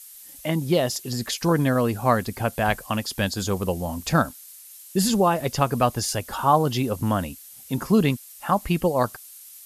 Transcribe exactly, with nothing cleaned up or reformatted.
And yes, it is extraordinarily hard to cut back on expenses over the long term. This is why I talk about the psychology of money, including how people are